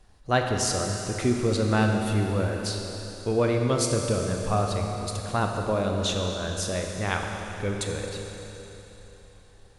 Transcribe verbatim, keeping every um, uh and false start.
Like his son, the Cooper was a man of few words, but what he must have done in parting was to clap the boy on the shoulder and say, "Now, go to it."